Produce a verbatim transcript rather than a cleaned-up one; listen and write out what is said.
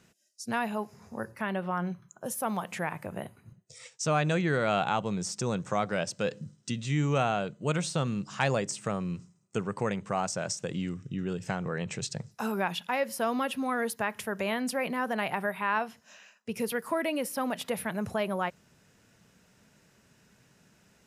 So now I hope we're kind of on a somewhat track of it. So I know your uh, album is still in progress, but did you, uh, what are some highlights from the recording process that you, you really found were interesting? Oh gosh, I have so much more respect for bands right now than I ever have, because recording is so much different than playing a live.